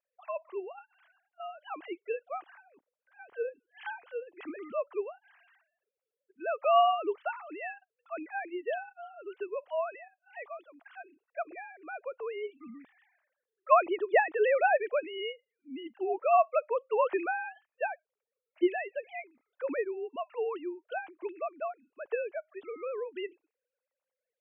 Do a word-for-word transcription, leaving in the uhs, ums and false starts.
ครอบครัวทำให้เกิดความอื่นอื่นในครอบครัวแล้วก็ลูกสาวเนี่ยค่อนข้างที่จะรู้สึกว่าพ่อเนี่ยให้ความสำคัญกับงานมากกว่าตัวเองก่อนที่ทุกอย่างจะเลวร้ายไปกว่านี้มีผู้ก็ปรากฏตัวขึ้นมาจากที่ไหนสักแห่งก็ไม่รู้มาโผล่อยู่กลางกรุงลอนดอนมาเจอกับคริสโตเฟอร์โรบิน